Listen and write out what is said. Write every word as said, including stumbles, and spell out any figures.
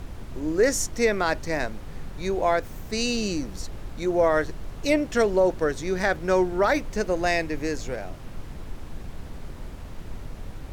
Listim atem. You are thieves. You are interlopers. You have no right to the land of Israel.